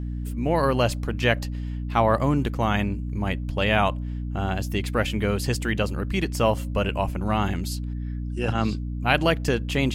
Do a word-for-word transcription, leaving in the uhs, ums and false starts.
more or less project how our own decline might play out. Uh, as the expression goes, history doesn't repeat itself, but it often rhymes. Yes. Um, I'd like to change